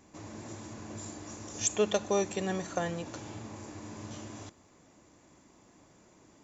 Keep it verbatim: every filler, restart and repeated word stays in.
что такое киномеханик